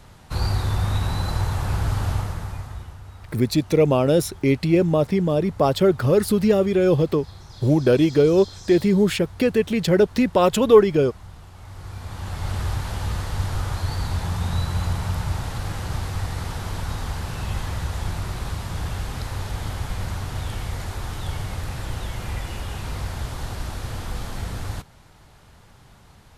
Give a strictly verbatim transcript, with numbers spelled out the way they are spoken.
વિચિત્ર માણસ એટીએમમાંથી મારી પાછળ ઘર સુધી આવી રહ્યો હતો. હું ડરી ગયો, તેથી હું શક્ય તેટલી ઝડપથી પાછો દોડી ગયો.